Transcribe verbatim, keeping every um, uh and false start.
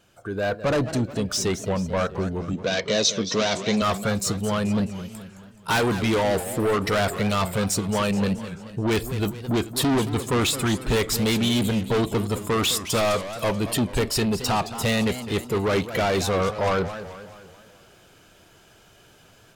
after that, but I do think Saquon Barkley will be back. As for drafting offensive linemen, I would be all for drafting offensive linemen with the with two of the first three picks, maybe even both of the first uh, of the two picks in the top ten if, if the right guys are, are